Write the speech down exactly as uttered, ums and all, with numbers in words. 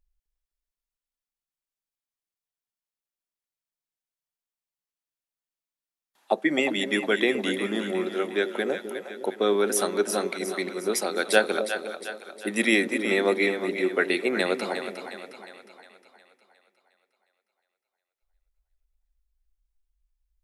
අපි මේ වීඩියෝ කොටෙන් දීගුණේ මූලද්‍රව්‍යයක් වෙන කොපර් වල සංගත සංකීර්ණ පිළිබඳව සාකච්ඡා කළා. ඉදිරියේදී මේ වගේ වීඩියෝ කොටයකින් නැවත හමු.